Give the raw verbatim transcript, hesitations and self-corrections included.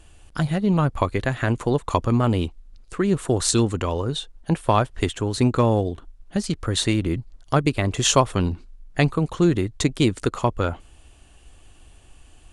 I had in my pocket a handful of copper money, three or four silver dollars, and five pistols in gold. As he proceeded, I began to soften, and concluded to give the copper.